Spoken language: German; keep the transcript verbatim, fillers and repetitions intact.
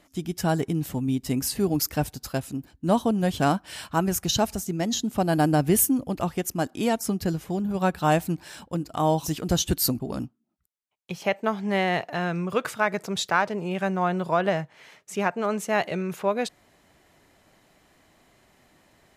digitale Infomeetings, Führungskräftetreffen, noch und nöcher, haben wir es geschafft, dass die Menschen voneinander wissen und auch jetzt mal eher zum Telefonhörer greifen und auch sich Unterstützung holen. Ich hätte noch eine ähm, Rückfrage zum Start in Ihrer neuen Rolle. Sie hatten uns ja im Vorgespräch